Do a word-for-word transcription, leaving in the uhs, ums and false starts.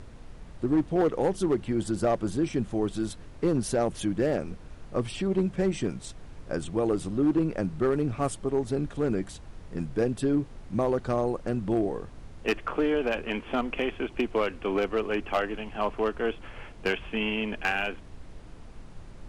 The report also accuses opposition forces in South Sudan of shooting patients, as well as looting and burning hospitals and clinics in Bentiu, Malakal, and Bor. It's clear that in some cases people are deliberately targeting health workers. They're seen as